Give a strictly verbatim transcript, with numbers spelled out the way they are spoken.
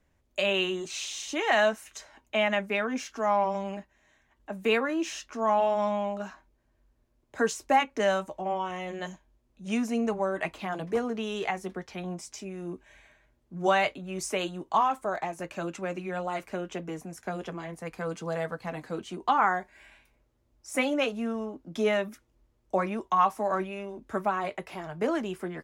a shift and a very strong, a very strong perspective on using the word accountability as it pertains to what you say you offer as a coach, whether you're a life coach, a business coach, a mindset coach, whatever kind of coach you are, saying that you give or you offer or you provide accountability for your